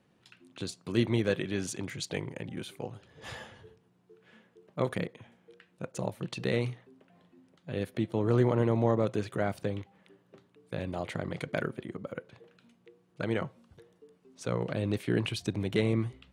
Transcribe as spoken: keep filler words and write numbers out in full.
Just believe me that it is interesting and useful. Okay, that's all for today. If people really want to know more about this graph thing, then I'll try and make a better video about it. Let me know. So, and if you're interested in the game,